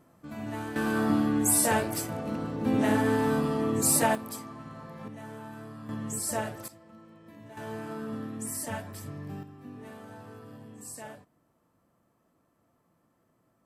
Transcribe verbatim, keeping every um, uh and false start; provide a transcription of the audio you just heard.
Nam Sat, Nam Sat, Nam Sat, Nam Sat, Nam Sat.